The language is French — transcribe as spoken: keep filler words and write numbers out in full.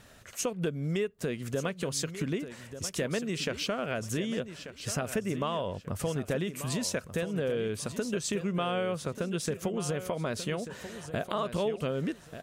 toutes sortes de mythes, évidemment, qui ont circulé, ce qui amène les chercheurs à dire que ça a fait des morts. Enfin, on est allé étudier certaines, euh, certaines de ces rumeurs, certaines de ces fausses informations, euh, entre autres, un mythe